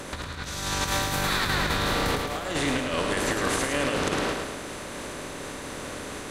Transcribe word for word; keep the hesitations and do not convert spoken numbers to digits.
You know, if you're a fan of